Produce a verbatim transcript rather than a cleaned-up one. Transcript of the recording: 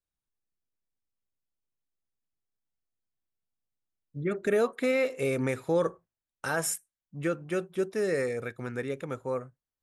Yo creo que eh, mejor haz, yo, yo, yo te recomendaría que mejor